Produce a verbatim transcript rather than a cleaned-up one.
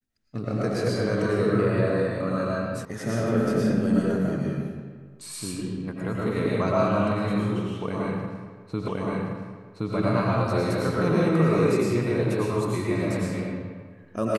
La tercera trilogía de Nolan, esa me parece muy buena también. Sí, yo creo que Batman tiene sus buenas, sus buenas, sus buenas actuaciones. Creo que el único que sí que le ha hecho justicia en el cine. Aunque